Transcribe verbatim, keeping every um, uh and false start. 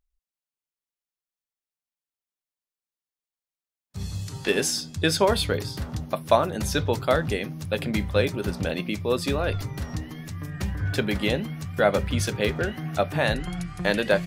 This is Horse Race, a fun and simple card game that can be played with as many people as you like. To begin, grab a piece of paper, a pen, and a deck